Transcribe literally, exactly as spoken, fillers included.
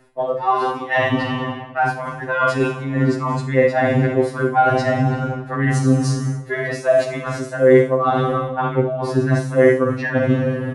All the powers of the end, last point without it, even it is not to create time that will flow balancing. For instance, food is said to be necessary for life, and water is necessary for regenerating.